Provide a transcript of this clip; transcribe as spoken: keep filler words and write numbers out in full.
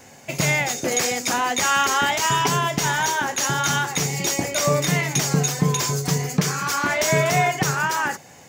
कैसे सजाया जाता है तुम्हें